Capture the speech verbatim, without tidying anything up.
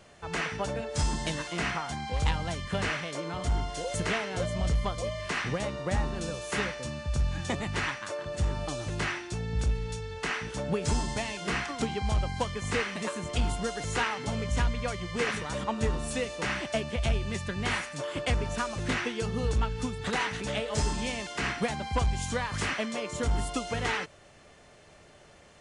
Motherfucker in the Empire, L A, cut it head, you know. Together, this motherfucker, rap, rap, a little sicker. uh. We who banging through your motherfucking city. This is East Riverside, homie. Tell me, are you with me? I'm Little Sickle, aka Mister Nasty. Every time I creep through your hood, my crew's blasting. A O E M, grab the fucking strap and make sure the stupid ass